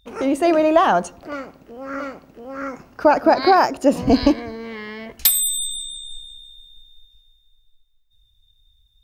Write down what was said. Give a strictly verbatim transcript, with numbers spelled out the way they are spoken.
Can you say really loud? Quack, quack, quack, does he?